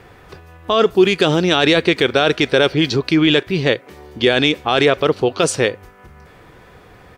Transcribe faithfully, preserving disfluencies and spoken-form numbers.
और पूरी कहानी आर्या के किरदार की तरफ ही झुकी हुई लगती है, यानी आर्या पर फोकस है।